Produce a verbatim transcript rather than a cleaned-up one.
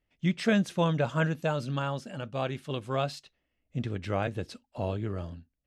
You transformed one hundred thousand miles and a body full of rust into a drive that's all your own.